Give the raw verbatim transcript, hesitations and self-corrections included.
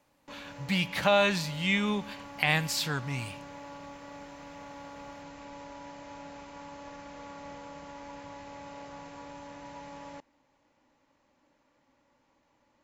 because you answer me.